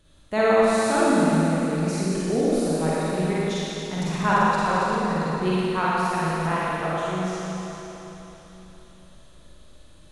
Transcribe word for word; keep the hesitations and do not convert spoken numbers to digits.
There are so many ladies who would also like to be rich and to have a title and a big house and a bag of luxuries.